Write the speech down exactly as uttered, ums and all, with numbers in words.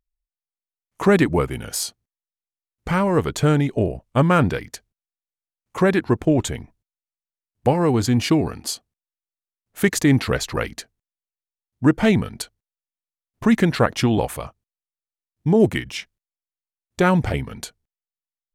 Creditworthiness. Power of attorney or a mandate. Credit reporting. Borrower's insurance. Fixed interest rate. Repayment. Precontractual offer. Mortgage. Down payment.